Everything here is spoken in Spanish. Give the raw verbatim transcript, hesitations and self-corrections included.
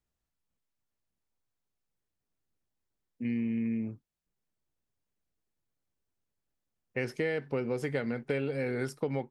Mm, es que, pues básicamente él- él es como